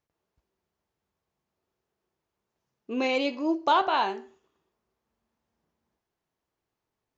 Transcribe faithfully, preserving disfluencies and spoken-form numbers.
Mary Gu Papa.